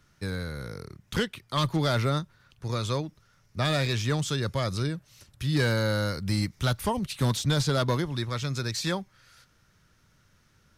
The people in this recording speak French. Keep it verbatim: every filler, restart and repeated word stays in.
euh, trucs encourageants pour eux autres. Dans la région, ça, il n'y a pas à dire. Puis euh, des plateformes qui continuent à s'élaborer pour les prochaines élections.